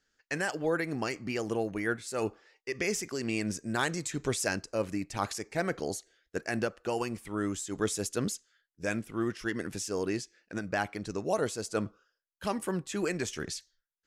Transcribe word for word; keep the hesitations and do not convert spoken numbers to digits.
And that wording might be a little weird. So it basically means ninety-two percent of the toxic chemicals that end up going through sewer systems, then through treatment facilities, and then back into the water system come from two industries.